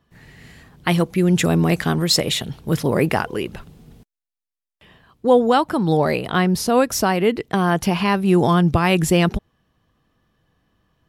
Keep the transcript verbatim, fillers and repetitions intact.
I hope you enjoy my conversation with Lori Gottlieb. Well, welcome, Lori. I'm so excited uh, to have you on By Example.